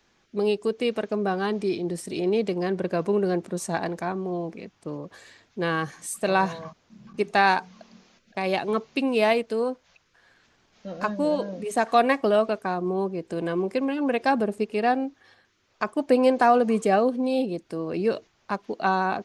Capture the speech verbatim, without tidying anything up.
Mengikuti perkembangan di industri ini dengan bergabung dengan perusahaan kamu gitu. Nah, setelah Oh. kita kayak ngeping ya itu, aku Mm-mm. bisa connect loh ke kamu gitu. Nah, mungkin mereka mereka berpikiran aku pengen tahu lebih jauh nih gitu. Yuk, aku uh,